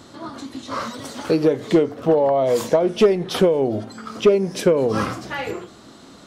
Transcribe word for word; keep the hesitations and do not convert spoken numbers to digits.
He's a good boy. Go gentle. Gentle.